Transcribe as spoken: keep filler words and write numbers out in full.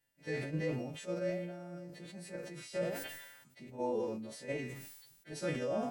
depende mucho de la inteligencia artificial. Tipo, no sé, eso yo.